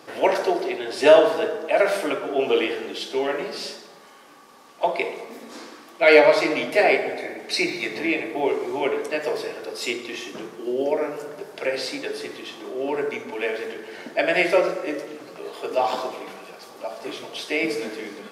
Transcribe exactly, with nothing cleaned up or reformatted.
wortelt in eenzelfde erfelijke onderliggende stoornis. Oké. Okay. Nou ja, was in die tijd natuurlijk psychiatrie, en ik hoorde, u hoorde het net al zeggen, dat zit tussen de oren, depressie, dat zit tussen de oren, bipolair zit er. En men heeft altijd het, gedacht, of liever gezegd, gedacht, het is nog steeds natuurlijk een